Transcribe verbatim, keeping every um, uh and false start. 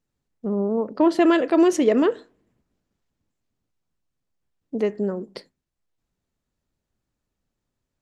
Oh, ¿cómo se llama? ¿Cómo se llama? Death Note.